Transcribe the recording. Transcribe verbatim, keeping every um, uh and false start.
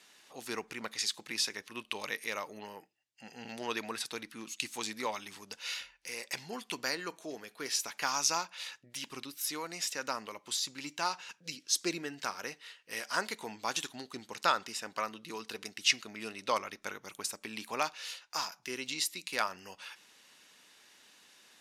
ovvero prima che si scoprisse che il produttore era uno, uno dei molestatori più schifosi di Hollywood. Eh, è molto bello come questa casa di produzione stia dando la possibilità di sperimentare eh, anche con budget comunque importanti, stiamo parlando di oltre venticinque milioni di dollari per, per questa pellicola, a dei registi che hanno